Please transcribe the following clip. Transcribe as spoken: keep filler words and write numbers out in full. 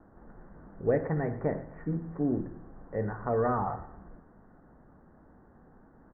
Where can I get cheap food in Harare?